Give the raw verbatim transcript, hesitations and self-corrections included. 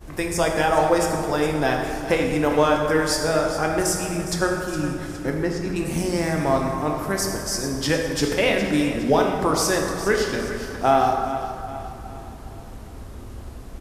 things like that, always complain that, hey, you know what, there's, uh, I miss eating turkey, I miss eating ham on, on Christmas. And J- Japan being one percent Christian, uh,